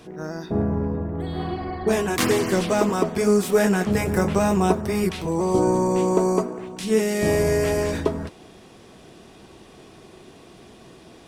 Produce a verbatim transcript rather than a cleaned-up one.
Uh, when I think about my bills, when I think about my people, yeah.